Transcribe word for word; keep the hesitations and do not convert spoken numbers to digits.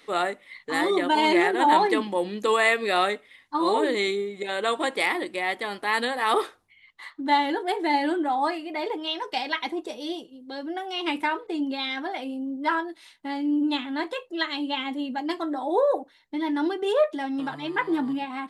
rồi là Ừ, giờ con về gà luôn đó nằm rồi. trong bụng tụi em rồi. Ủa Ừ, thì giờ đâu có trả được gà cho người ta nữa đâu. về lúc đấy về luôn rồi, cái đấy là nghe nó kể lại thôi chị, bởi vì nó nghe hàng xóm tiền gà, với lại do à, nhà nó trích lại gà thì vẫn đang còn đủ, nên là nó mới biết là Ờ. bọn em bắt nhầm gà